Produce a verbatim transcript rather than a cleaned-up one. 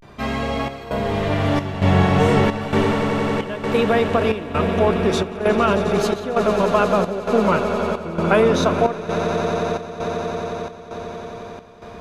Pinagtibay pa rin ang Korte Suprema ang desisyon ng mababang hukuman ayon sa Korte